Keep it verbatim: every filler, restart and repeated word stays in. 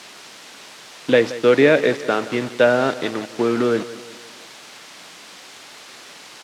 La historia está ambientada en un pueblo del